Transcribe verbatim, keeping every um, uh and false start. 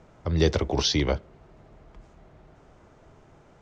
amb lletra cursiva.